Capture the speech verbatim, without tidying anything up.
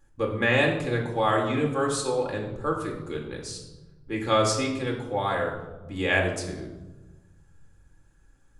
But man can acquire universal and perfect goodness because he can acquire beatitude.